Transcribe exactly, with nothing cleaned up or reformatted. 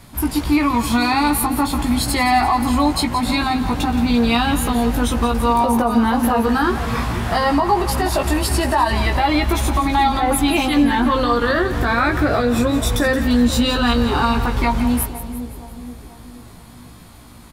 Dziki róży są też oczywiście od żółci po zieleń, po czerwienie, są też bardzo ozdobne. ozdobne. E, mogą być też oczywiście dalie. Dalie też przypominają nam takie jesienne kolory, tak? Żółć, czerwień, zieleń, e, takie ogniste.